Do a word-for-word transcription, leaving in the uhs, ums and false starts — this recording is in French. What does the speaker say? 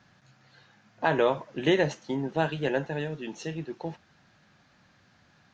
Alors l'élastine varie à l'intérieur d'une série de conformations.